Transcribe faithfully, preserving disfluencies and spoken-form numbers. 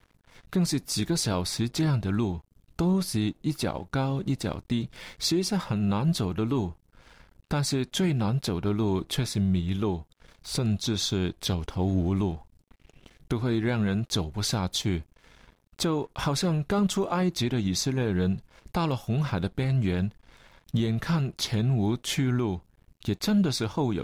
更是几个小时这样的路，都是一脚高一脚低，实是很难走的路。但是最难走的路却是迷路，甚至是走投无路，都会让人走不下去。就好像刚出埃及的以色列人，到了红海的边缘，眼看前无去路，也真的是后有